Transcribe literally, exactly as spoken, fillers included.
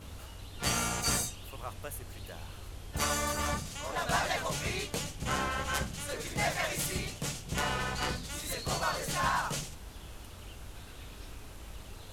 Faudra repasser plus tard. On n'a pas bien compris ce qu'il venait faire ici. Si c'est pour voir les stars.